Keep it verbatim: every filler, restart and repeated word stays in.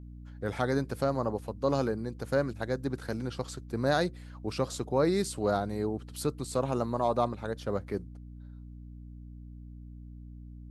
الحاجة دي انت فاهم انا بفضلها، لان انت فاهم الحاجات دي بتخليني شخص اجتماعي وشخص كويس، ويعني وبتبسطني الصراحة لما انا اقعد اعمل حاجات شبه كده.